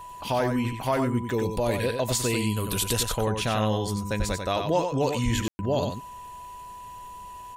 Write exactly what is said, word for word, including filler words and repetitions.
how we how we would go about it. Obviously, you know, there's Discord channels and things like that. What what you would want